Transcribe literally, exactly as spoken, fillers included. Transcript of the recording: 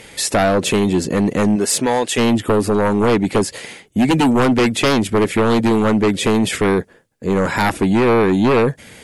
style changes. And, and the small change goes a long way, because you can do one big change, but if you're only doing one big change for, you know, half a year or a year,